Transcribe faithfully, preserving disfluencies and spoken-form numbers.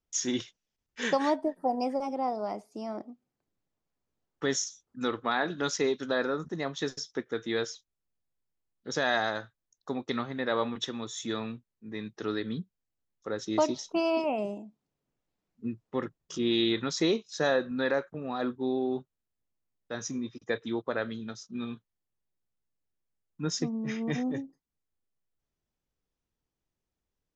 Sí, ¿Cómo te fue en esa graduación? pues normal, no sé, pues la verdad no tenía muchas expectativas. O sea, como que no generaba mucha emoción dentro de mí, por así ¿Por decirse. qué? Porque, no sé, o sea, no era como algo tan significativo para mí, no, no, no sé. Mm,